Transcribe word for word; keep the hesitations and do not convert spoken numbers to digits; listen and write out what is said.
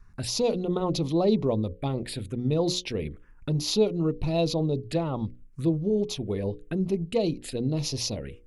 A certain amount of labour on the banks of the mill stream and certain repairs on the dam, the water wheel and the gate are necessary.